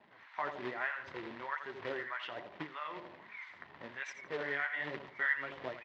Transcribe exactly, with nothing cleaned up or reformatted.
parts of the island. So the north is very much like a Hilo. In this area I'm in, it's very much like